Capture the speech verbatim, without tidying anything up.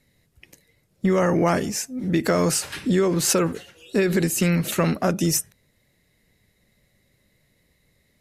You are wise, because you observe everything from a distance.